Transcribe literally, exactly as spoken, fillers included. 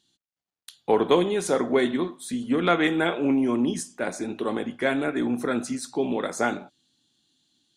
Ordóñez Argüello siguió la vena unionista centroamericana de un Francisco Morazán.